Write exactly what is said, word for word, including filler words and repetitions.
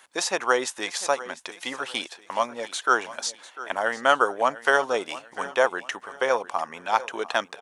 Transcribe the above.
This had raised the excitement to fever heat among the excursionists, and I remember one fair lady who endeavored to prevail upon me not to attempt it.